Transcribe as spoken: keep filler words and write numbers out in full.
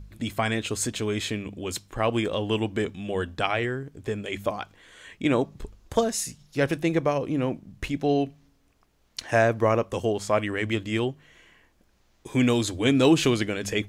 the financial situation was probably a little bit more dire than they thought. You know, p- plus you have to think about, you know, people have brought up the whole Saudi Arabia deal. Who knows when those shows are going to take